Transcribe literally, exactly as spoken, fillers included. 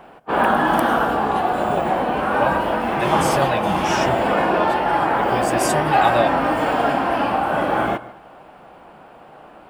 They're not selling sugar because there's so many other